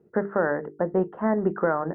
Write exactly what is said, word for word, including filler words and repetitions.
preferred, but they can be grown